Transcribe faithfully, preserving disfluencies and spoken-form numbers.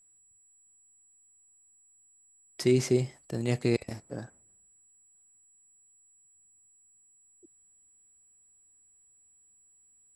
Sí, sí, tendrías que...